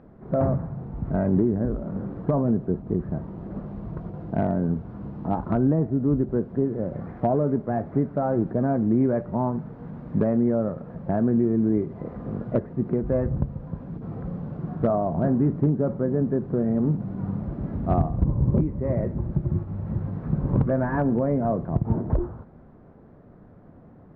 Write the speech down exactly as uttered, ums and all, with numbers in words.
So, and he has so many prescriptions. And uh, unless you do the prescri- uh, follow the prashrita, you cannot leave at home, then your family will be extricated. So when these things are presented to him, uh, he said, then I am going out of